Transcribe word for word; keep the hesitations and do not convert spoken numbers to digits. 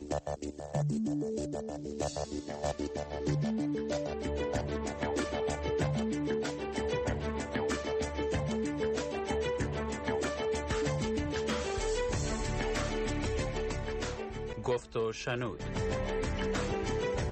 گفت و شنود.